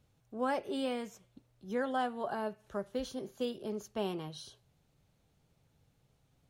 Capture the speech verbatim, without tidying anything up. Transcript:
What is your level of proficiency in Spanish?